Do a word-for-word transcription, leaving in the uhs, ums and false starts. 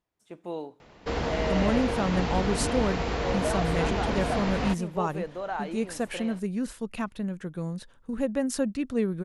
Tipo, The morning found them all restored, in some measure, to their former ease of body, with the exception of the youthful captain of dragoons, who had been so deeply regretted